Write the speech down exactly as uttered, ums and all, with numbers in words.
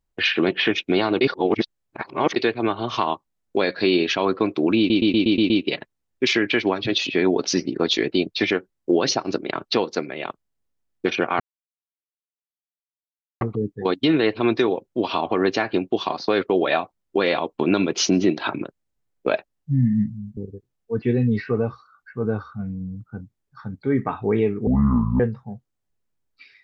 什么是什么样的配合，我是然后对他们很好，我也可以稍微更独立一一点，就是这是完全取决于我自己一个决定，就是我想怎么样就怎么样，就是而对对对，我因为他们对我不好或者说家庭不好，所以说我要我也要不那么亲近他们，对，嗯嗯嗯，对对，我觉得你说的说的很很很对吧？我也我认同。